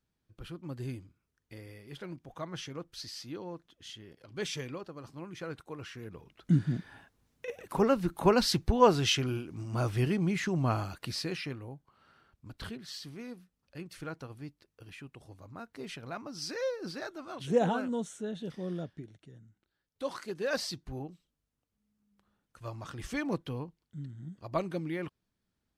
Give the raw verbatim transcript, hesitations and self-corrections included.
פשוט מדהים. יש לנו פה כמה שאלות בסיסיות, הרבה שאלות, אבל אנחנו לא נשאל את כל השאלות. כל, כל הסיפור הזה של מעבירים מישהו מהכיסא שלו, מתחיל סביב האם תפילת ערבית רשות או חובה. מה הקשר? למה זה, זה הדבר שקורה? זה הנושא שיכול להפיל, כן. תוך כדי הסיפור, כבר מחליפים אותו, רבן גמליאל